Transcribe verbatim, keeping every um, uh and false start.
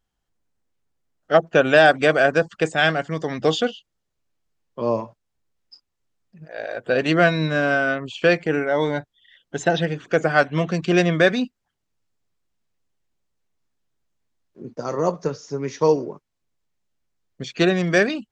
اكتر لاعب جاب اهداف في كاس العالم ألفين وتمنتاشر. اه. آه تقريبا، آه مش فاكر قوي، بس انا شاكك في كذا حد. ممكن كيليان امبابي. انت قربت بس مش هو. مش كيليان امبابي.